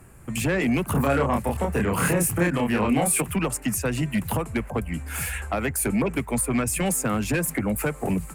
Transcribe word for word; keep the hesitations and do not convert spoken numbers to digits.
Objet, une autre valeur importante est le respect de l'environnement, surtout lorsqu'il s'agit du troc de produits. Avec ce mode de consommation, c'est un geste que l'on fait pour ne